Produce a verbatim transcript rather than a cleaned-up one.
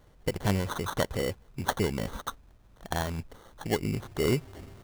but the camera will still stop here, you still missed. Um, so what you need to do